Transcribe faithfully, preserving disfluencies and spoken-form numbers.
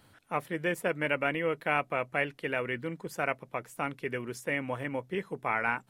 افریدی صاحب مهرباني وکړه په پایل کې لاوریدونکو سره په پا پاکستان کې د ورستۍ مهمو پیښو په اړه